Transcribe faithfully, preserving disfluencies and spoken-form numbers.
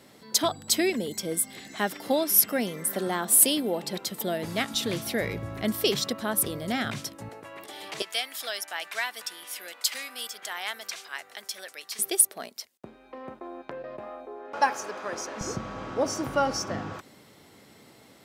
Top two metres have coarse screens that allow seawater to flow naturally through and fish to pass in and out. It then flows by gravity through a two metre diameter pipe until it reaches this point. Back to the process. What's the first step?